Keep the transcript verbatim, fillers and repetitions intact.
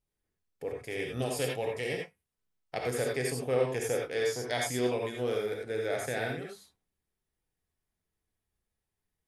porque no sé por qué, a pesar que es un juego que se, es, ha sido lo mismo desde, desde hace años.